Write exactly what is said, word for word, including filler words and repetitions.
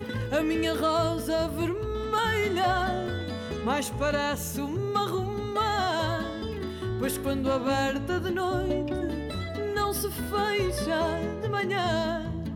a minha rosa vermelha mais parece uma romã, pois quando aberta de noite não se fecha de manhã.